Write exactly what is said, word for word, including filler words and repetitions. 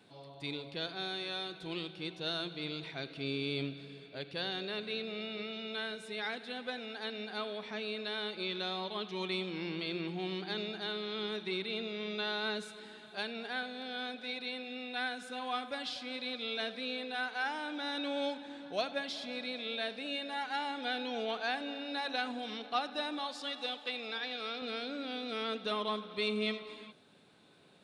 تلك آيات الكتاب الحكيم أكان للناس عجبا أن أوحينا إلى رجل منهم أن أنذر الناس أن أنذر الناس وبشر الذين آمنوا وبشر الذين آمنوا أن لهم قدم صدق عند ربهم